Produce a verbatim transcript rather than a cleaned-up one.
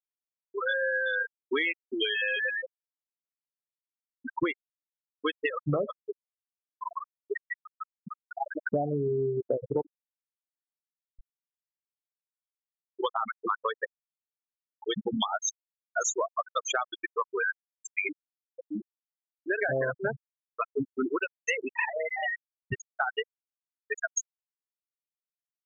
بس يعني تجربة واتعاملت مع كويس كويس هم أسوأ أكتر شعب بيضربوا يعني مستحيل نرجع كلامنا بنقول ابتدائي الحياة لسه بعدين لسه